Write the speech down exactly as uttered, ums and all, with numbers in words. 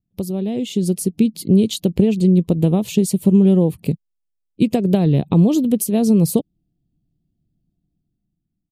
позволяющий зацепить нечто, прежде не поддававшееся формулировке, и так далее, а может быть связано с